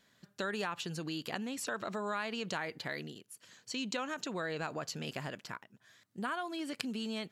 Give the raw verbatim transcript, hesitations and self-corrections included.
thirty options a week, and they serve a variety of dietary needs, so you don't have to worry about what to make ahead of time. Not only is it convenient,